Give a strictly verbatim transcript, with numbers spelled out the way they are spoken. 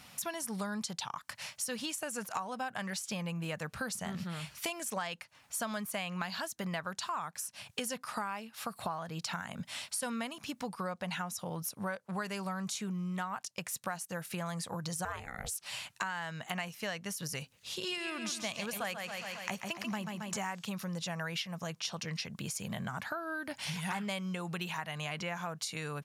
This one is learn to talk. So he says it's all about understanding the other person. Mm-hmm. Things like someone saying, my husband never talks, is a cry for quality time. So many people grew up in households where, where they learned to not express their feelings or desires. Um, and I feel like this was a huge thing. It was like, like, like, like I think I, my, my, my dad came from the generation of like children should be seen and not heard. Yeah. And then nobody had any idea how to